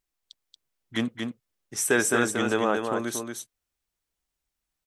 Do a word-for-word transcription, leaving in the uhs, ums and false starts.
Gün, gün ister istemez gündeme hakim oluyorsun.